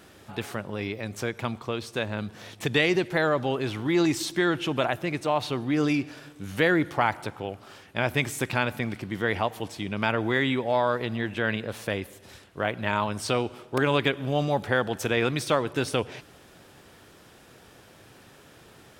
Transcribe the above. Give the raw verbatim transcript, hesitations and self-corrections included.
differently and to come close to him. Today, the parable is really spiritual, but I think it's also really very practical. And I think it's the kind of thing that could be very helpful to you, no matter where you are in your journey of faith right now. And so we're going to look at one more parable today. Let me start with this, though.